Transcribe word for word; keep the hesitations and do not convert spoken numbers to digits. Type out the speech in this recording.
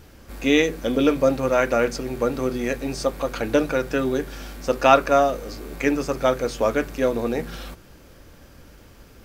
कि M L M बंद हो रहा है, डायरेक्ट सेलिंग बंद हो रही है, इन सब का खंडन करते हुए सरकार का केंद्र सरकार का स्वागत किया उन्होंने।